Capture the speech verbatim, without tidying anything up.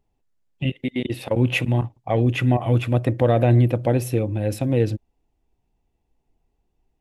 Isso, a última, a última, a última temporada a Anitta apareceu, é essa mesmo.